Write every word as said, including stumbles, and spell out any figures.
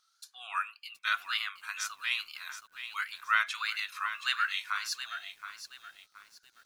born in Bethlehem, Pennsylvania, where he graduated from Liberty High School.